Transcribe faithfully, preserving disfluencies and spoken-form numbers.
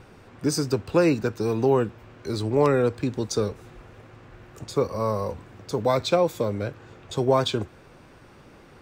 This is the plague that the Lord is warning the people to to uh to watch out for, man. To watch and